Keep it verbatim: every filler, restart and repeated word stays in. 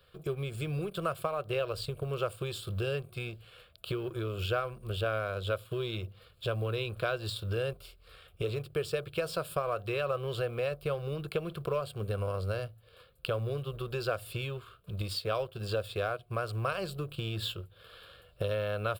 eu me vi muito na fala dela, assim como eu já fui estudante, que eu, eu já, já, já fui, já morei em casa de estudante, e a gente percebe que essa fala dela nos remete ao mundo que é muito próximo de nós, né? Que é o mundo do desafio, de se autodesafiar, mas mais do que isso, é, na